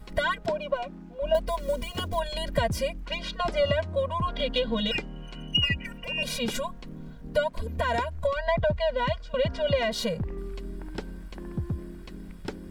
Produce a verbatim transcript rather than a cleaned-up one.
তার পরিবার মূলত মুদিনেপল্লীর কাছে কৃষ্ণা জেলার কোডুরু থেকে হলে শিশু, তখন তারা কর্ণাটকের রায়চুরে চলে আসে।